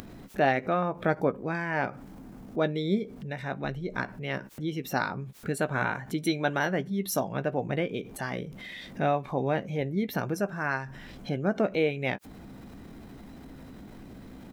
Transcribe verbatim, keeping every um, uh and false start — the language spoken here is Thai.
แต่ก็ปรากฏว่าวันนี้นะครับวันที่อัดเนี่ยยี่สิบสามพฤษภาจริงๆมันมาตั้งแต่ยี่สิบสองแต่ผมไม่ได้เอะใจเออผมว่าเห็นยี่สิบสามพฤษภาเห็นว่าตัวเองเนี่ย